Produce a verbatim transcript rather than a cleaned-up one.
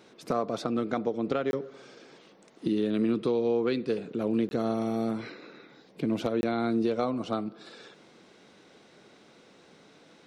estaba pasando en campo contrario y en el minuto veinte, la única que nos habían llegado, nos han